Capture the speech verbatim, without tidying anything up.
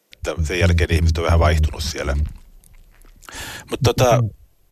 Sen jälkeen ihmiset on vähän vaihtunut siellä. Mutta tota,